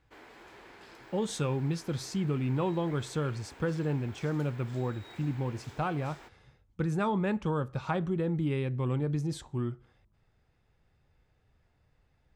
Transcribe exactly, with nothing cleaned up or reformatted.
Also, Mister Sidoli no longer serves as president and chairman of the board at Philip Morris Italia, but is now a mentor of the hybrid M B A at Bologna Business School